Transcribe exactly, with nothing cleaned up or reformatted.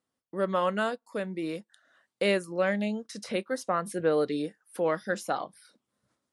Ramona Quimby is learning to take responsibility for herself.